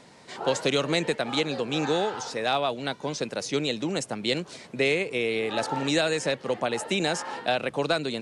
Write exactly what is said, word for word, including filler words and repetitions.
Posteriormente también el domingo se daba una concentración y el lunes también de eh, las comunidades eh, pro-palestinas, eh, recordando y